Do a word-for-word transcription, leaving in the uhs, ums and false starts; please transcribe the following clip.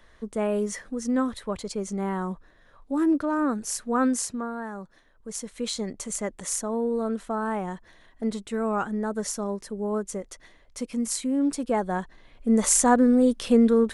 days was not what it is now. One glance, one smile was sufficient to set the soul on fire and to draw another soul towards it, to consume together in the suddenly kindled